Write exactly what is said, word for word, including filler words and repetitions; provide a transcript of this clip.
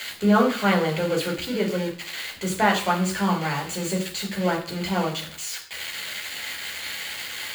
The young Highlander was repeatedly dispatched by his comrades as if to collect intelligence.